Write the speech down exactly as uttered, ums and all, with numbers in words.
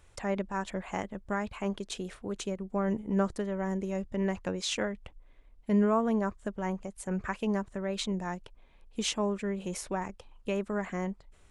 tied about her head a bright handkerchief which he had worn knotted around the open neck of his shirt, and rolling up the blankets and packing up the ration bag, he shouldered his swag, gave her a hand,